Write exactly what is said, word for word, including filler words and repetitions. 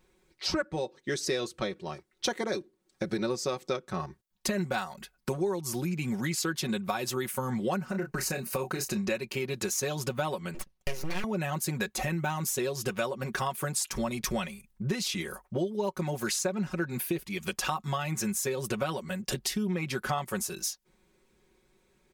triple your sales pipeline. Check it out at vanilla soft dot com. Tenbound, the world's leading research and advisory firm one hundred percent focused and dedicated to sales development, is now announcing the Tenbound Sales Development Conference twenty twenty. This year, we'll welcome over seven hundred fifty of the top minds in sales development to two major conferences.